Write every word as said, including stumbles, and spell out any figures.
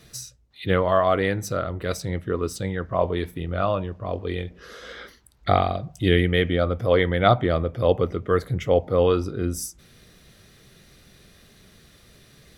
you know, our audience, uh, I'm guessing if you're listening, you're probably a female and you're probably, uh, you know, you may be on the pill, you may not be on the pill, but the birth control pill is, is